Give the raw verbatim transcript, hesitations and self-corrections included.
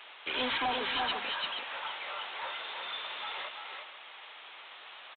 Я не смогу сейчас убить тебя.